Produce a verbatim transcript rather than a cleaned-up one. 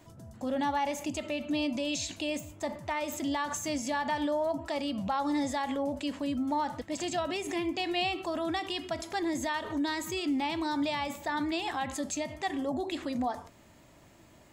Corona virus की चपेट में देश के सत्ताईस लाख से ज्यादा लोग, करीब बावन हजार लोगों की हुई मौत। पिछले चौबीस घंटे में कोरोना के पचपन हजार उनासी नए मामले आए सामने, आठ सौ छिहत्तर लोगों की हुई मौत।